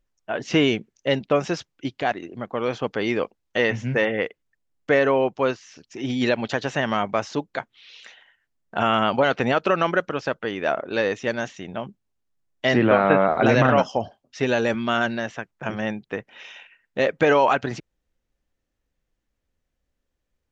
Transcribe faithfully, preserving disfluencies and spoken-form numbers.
Ah, sí, entonces, Ikari, me acuerdo de su apellido. Ujú. Este, pero pues, y la muchacha se llamaba Bazooka. Ah, bueno, tenía otro nombre, pero se apellidaba, le decían así, ¿no? Sí, Entonces, la la de alemana. rojo, sí, la alemana, Sí. exactamente. Eh, pero al principio